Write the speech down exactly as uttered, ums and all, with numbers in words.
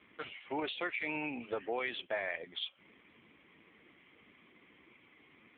who is searching the boys' bags.